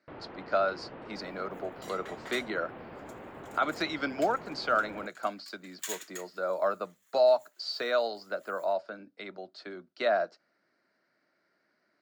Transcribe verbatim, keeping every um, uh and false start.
because he's a notable political figure. I would say even more concerning when it comes to these book deals, though, are the bulk sales that they're often able to get.